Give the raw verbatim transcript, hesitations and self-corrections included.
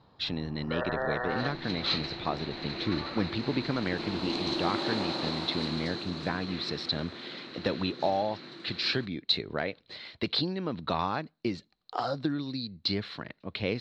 in a negative way, but indoctrination is a positive thing too. When people become American, we indoctrinate them into an American value system that we all contribute to, right? The kingdom of God is utterly different, okay?